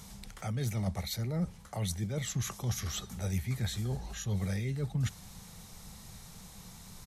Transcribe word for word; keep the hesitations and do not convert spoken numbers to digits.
A més de la parcel·la, els diversos cossos d'edificació sobre ella construïts.